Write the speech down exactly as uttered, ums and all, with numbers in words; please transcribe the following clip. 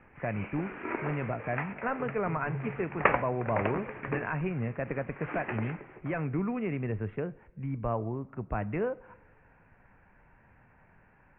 Kan itu menyebabkan lama-kelamaan kita pun terbawa-bawa dan akhirnya kata-kata kesat ini yang dulunya di media sosial dibawa kepada